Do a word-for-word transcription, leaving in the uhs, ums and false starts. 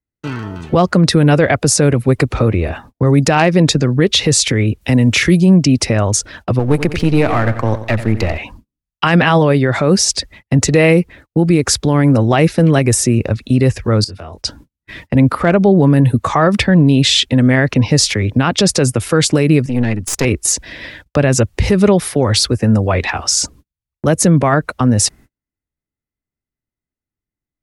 Welcome to another episode of Wikipedia, where we dive into the rich history and intriguing details of a Wikipedia article every day. I'm Alloy, your host, and today we'll be exploring the life and legacy of Edith Roosevelt, an incredible woman who carved her niche in American history, not just as the First Lady of the United States, but as a pivotal force within the White House. Let's embark on this